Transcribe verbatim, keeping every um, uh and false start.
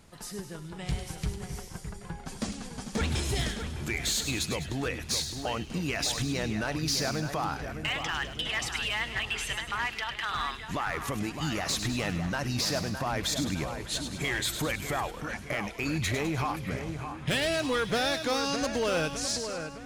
To the masses. Break it down. This is The Blitz on E S P N ninety-seven point five. And on E S P N ninety-seven point five dot com. Live from the E S P N ninety-seven point five studios. Here's Fred Fowler and A J Hoffman. And we're back on The Blitz.